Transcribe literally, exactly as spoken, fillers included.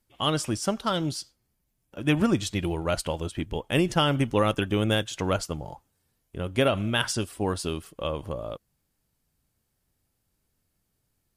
honestly, sometimes they really just need to arrest all those people. Anytime people are out there doing that, just arrest them all. You know, get a massive force of, of uh,